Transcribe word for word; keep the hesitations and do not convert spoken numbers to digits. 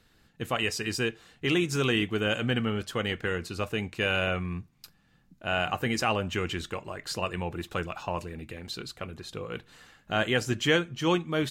In fact, yes, it is a, he leads the league with a, a minimum of twenty appearances. I think um, uh, I think it's Alan Judge has got like slightly more, but he's played like hardly any games, so it's kind of distorted. Uh, he has the jo- joint most